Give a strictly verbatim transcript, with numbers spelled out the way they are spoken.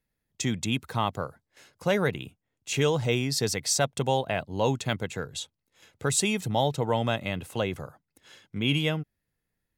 To deep copper. Clarity. Chill haze is acceptable at low temperatures. Perceived malt aroma and flavor. Medium.